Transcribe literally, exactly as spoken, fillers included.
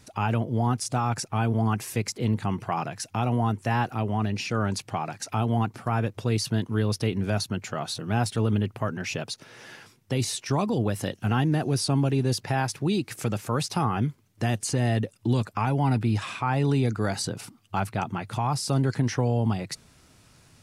I don't want stocks. I want fixed income products. I don't want that. I want insurance products. I want private placement real estate investment trusts or master limited partnerships. They struggle with it. And I met with somebody this past week for the first time that said, look, I want to be highly aggressive. I've got my costs under control. My ex-